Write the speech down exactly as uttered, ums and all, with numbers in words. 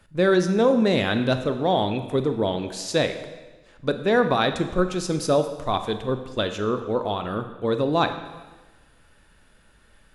There is no man doth a wrong for the wrong's sake, but thereby to purchase himself profit or pleasure or honor or the like.